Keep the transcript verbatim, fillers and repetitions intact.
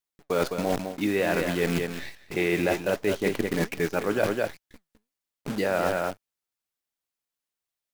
puedas como idear bien, bien eh, la estrategia que tienes que desarrollar. Ya